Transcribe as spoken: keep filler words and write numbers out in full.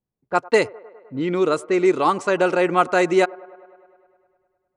ಕತ್ತೆ, ನೀನು ರಸ್ತೆಲಿ wrong ಸೈಡಲ್ ride ಮಾಡ್ತಾ ಇದೀಯ.